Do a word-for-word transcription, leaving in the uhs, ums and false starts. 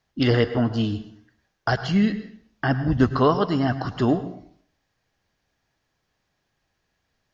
Il répondit: « As-tu un bout de corde et un couteau?